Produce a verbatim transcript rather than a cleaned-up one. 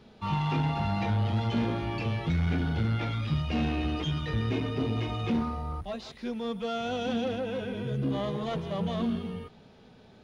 Aşkımı ben anlatamam,